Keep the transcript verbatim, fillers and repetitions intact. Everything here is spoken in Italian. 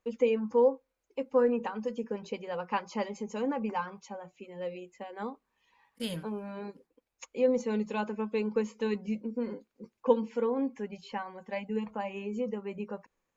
il tempo e poi ogni tanto ti concedi la vacanza, cioè nel senso è una bilancia alla fine la vita, no? Sì. Mm, io mi sono ritrovata proprio in questo di- mm, confronto, diciamo, tra i due paesi dove dico